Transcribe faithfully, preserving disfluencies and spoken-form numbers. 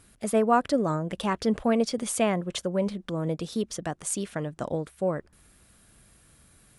As they walked along, the captain pointed to the sand which the wind had blown into heaps about the seafront of the old fort.